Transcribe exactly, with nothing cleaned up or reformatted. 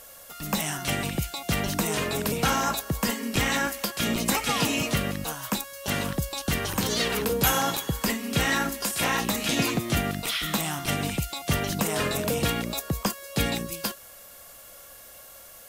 and down, baby. Up and down, baby. Up and down. Can you take the heat? Uh, uh, up and down. Got the heat. Up and down, baby. Up and down, baby.